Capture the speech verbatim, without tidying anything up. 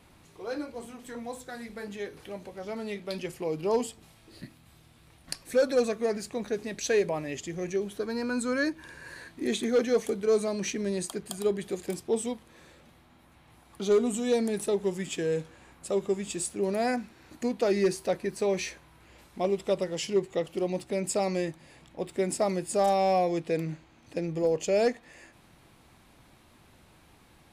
Kolejną konstrukcją mostka, niech będzie, którą pokażemy, niech będzie Floyd Rose. Floyd Rose akurat jest konkretnie przejebany, jeśli chodzi o ustawienie menzury. Jeśli chodzi o Floyd Rose'a, musimy niestety zrobić to w ten sposób, że luzujemy całkowicie, całkowicie strunę. Tutaj jest takie coś, malutka taka śrubka, którą odkręcamy, odkręcamy cały ten, ten bloczek.